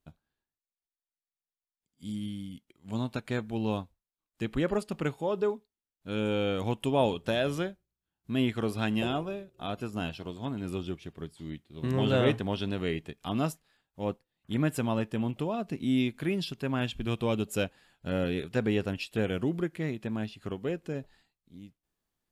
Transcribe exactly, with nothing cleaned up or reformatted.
І воно таке було. Типу, я просто приходив, е, готував тези, ми їх розганяли, а ти знаєш, розгони не завжди ще працюють. Тобто, ну, може да. вийти, може не вийти. А в нас, от, і ми це мали йти монтувати, і крінж, що ти маєш підготувати це, е, в тебе є там чотири рубрики, і ти маєш їх робити, і